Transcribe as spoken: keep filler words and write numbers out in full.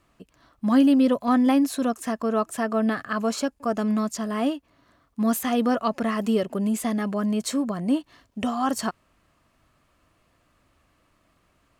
मैले मेरो अनलाइन सुरक्षाको रक्षा गर्न आवश्यक कदम नचलाए म साइबर अपराधीहरूको निशाना बन्नेछु भन्ने डर छ।